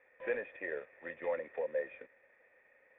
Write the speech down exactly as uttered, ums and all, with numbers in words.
Finished here, rejoining formation.